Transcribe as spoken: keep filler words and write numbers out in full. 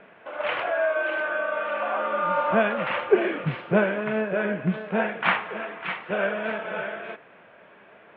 Hussein, Hussein, Hussein, Hussein.